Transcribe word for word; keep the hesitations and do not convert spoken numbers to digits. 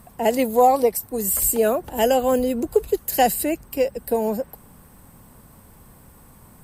aller voir l'exposition. Alors, on a eu beaucoup plus de trafic qu'on